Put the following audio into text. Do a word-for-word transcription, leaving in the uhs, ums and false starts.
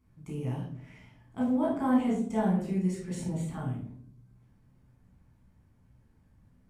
idea of what God has done through this Christmas time.